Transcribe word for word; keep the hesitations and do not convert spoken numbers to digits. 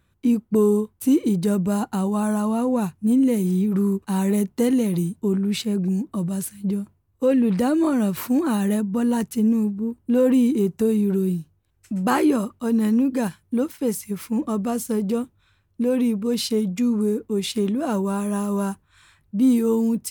Ipò tí ìjọba àwa-arawa wà nílẹ̀ yìí ru ààrẹ tẹ́lẹ̀rí Olúṣẹ́gun Ọbásanjọ́. Olùdámọ̀ràn fún Ààrẹ Bọ́lá Tinubu lórí ètò ìròyìn, Báyọ̀ Ọ̀nànúgà ló fèsì fún Ọbásanjọ́ lórí bó ṣe júwe òṣèlú àwa-arawa bí ohun tí